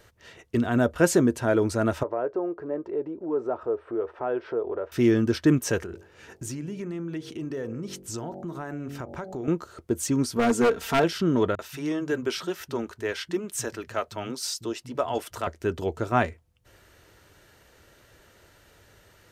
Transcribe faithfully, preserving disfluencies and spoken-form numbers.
In einer Pressemitteilung seiner Verwaltung nennt er die Ursache für falsche oder fehlende Stimmzettel. Sie liege nämlich in der nicht sortenreinen Verpackung bzw. falschen oder fehlenden Beschriftung der Stimmzettelkartons durch die beauftragte Druckerei.